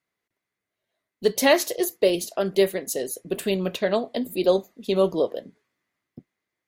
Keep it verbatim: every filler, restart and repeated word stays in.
The test is based on differences between maternal and fetal hemoglobin.